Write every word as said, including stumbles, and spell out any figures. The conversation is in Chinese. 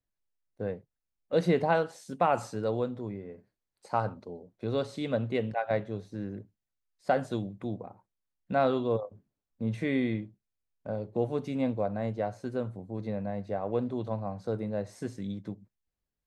对，而且它 S P A 池的温度也差很多，比如说西门店大概就是三十五度吧，那如果你去呃国父纪念馆那一家，市政府附近的那一家，温度通常设定在四十一度。